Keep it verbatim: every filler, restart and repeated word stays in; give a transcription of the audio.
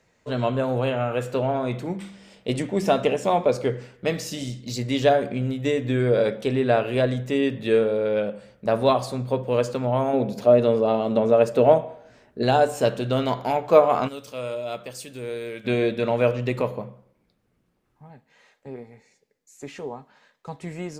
J'aimerais bien ouvrir un restaurant et tout. Et du coup, c'est intéressant parce que même si j'ai déjà une idée de euh, quelle est la réalité de, d'avoir son propre restaurant ou de travailler dans un, dans un restaurant, là, ça te donne encore un autre euh, aperçu de, de, de l'envers du décor, quoi. Ouais. Mais c'est chaud, hein. Quand tu vises